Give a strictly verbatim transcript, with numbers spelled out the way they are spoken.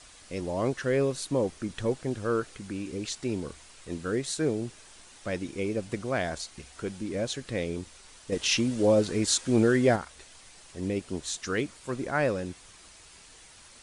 A long trail of smoke betokened her to be a steamer, and very soon, by the aid of the glass, it could be ascertained that she was a schooner yacht, and making straight for the island